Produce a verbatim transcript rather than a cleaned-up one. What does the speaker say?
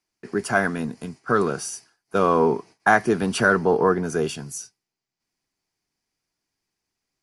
retirement in Perlis, though active in charitable organizations.